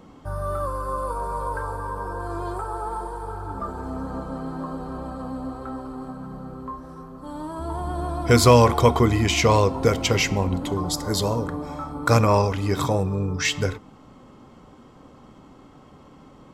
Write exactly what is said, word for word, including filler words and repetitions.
هزار کاکلی شاد در چشمان توست، هزار قناری خاموش در